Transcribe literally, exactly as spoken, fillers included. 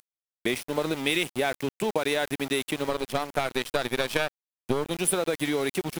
beş numaralı Merih yer tuttu. Bariyer dibinde iki numaralı Can kardeşler viraja. dördüncü sırada giriyor. iki buçuk